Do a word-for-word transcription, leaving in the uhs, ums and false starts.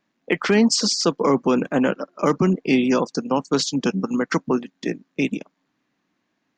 It drains a suburban and urban area of the northwestern Denver metropolitan area.